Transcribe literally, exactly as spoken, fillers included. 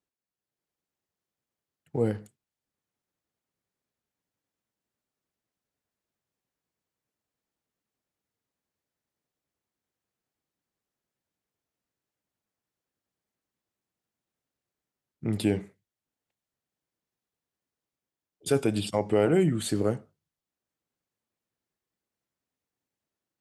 Ouais. Ok. Ça, t'as dit ça un peu à l'œil ou c'est vrai?